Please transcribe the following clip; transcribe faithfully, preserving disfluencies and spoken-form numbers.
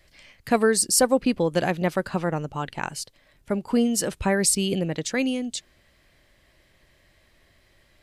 covers several people that I've never covered on the podcast, from queens of piracy in the Mediterranean to